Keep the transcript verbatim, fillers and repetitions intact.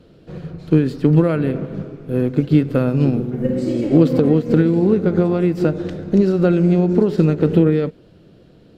То есть убрали э, какие-то ну, острые, острые углы, как говорится. Они задали мне вопросы, на которые я